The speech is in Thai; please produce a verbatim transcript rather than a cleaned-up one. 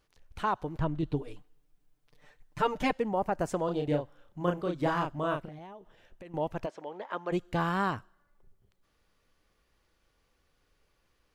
ถ้าผมทำด้วยตัวเองทำแค่เป็นหมอผ่าตัดสมองอย่างเดียวมันก็ยากมากแล้วเป็นหมอผ่าตัดสมองในอเมริกา